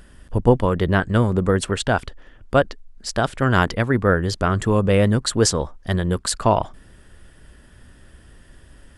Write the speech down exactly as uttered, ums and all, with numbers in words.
Popopo did not know the birds were stuffed, but, stuffed or not, every bird is bound to obey a Knook's whistle and a Knook's call.